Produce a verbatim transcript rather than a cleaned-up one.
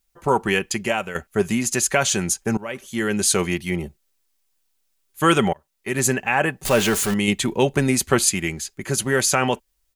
appropriate to gather for these discussions than right here in the Soviet Union. Furthermore, it is an added pleasure for me to open these proceedings because we are simultaneously